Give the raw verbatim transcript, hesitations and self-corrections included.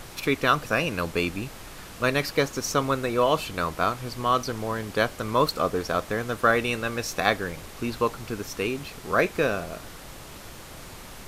straight down because I ain't no baby. My next guest is someone that you all should know about. His mods are more in-depth than most others out there, and the variety in them is staggering. Please welcome to the stage, Rika!